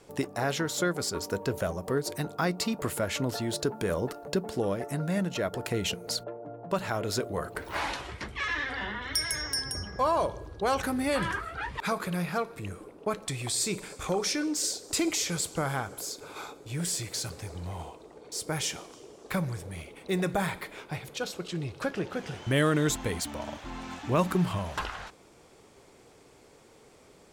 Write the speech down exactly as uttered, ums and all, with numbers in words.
the Azure services that developers and I T professionals use to build, deploy, and manage applications. But how does it work? Oh, welcome in. How can I help you? What do you seek? Potions? Tinctures, perhaps? You seek something more special. Come with me. In the back. I have just what you need. Quickly, quickly. Mariners Baseball. Welcome home.